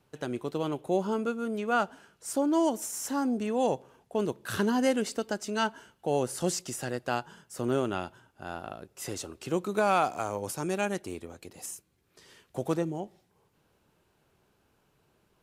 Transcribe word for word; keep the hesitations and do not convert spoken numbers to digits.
御言葉の後半部分にはその賛美を今度奏でる人たちがこう組織されたそのような聖書の記録が収められているわけです。ここでも